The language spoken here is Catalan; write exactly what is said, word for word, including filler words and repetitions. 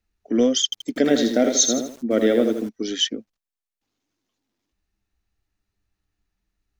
colors i que en agitar-se variava de composició.